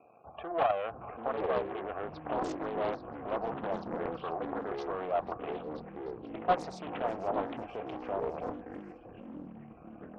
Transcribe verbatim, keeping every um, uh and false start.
Two-wire, twenty-five gigahertz pulse radar level transmitter for regulatory applications. He cuts the C-Trans on our two fifty traffic.